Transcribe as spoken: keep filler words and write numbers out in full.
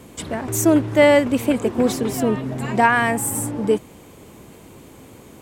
Sunt diferite cursuri, sunt dans, de